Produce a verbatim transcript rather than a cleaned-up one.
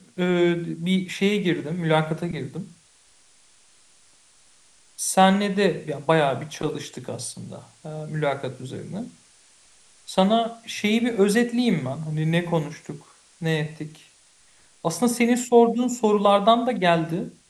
e, bir şeye girdim, mülakata girdim. Senle de ya, bayağı bir çalıştık aslında e, mülakat üzerine. Sana şeyi bir özetleyeyim ben. Hani ne konuştuk, ne ettik. Aslında senin sorduğun sorulardan da geldi.